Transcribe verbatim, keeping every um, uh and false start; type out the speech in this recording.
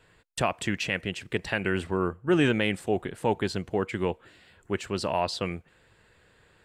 top two championship contenders were really the main focus, focus in Portugal, which was awesome.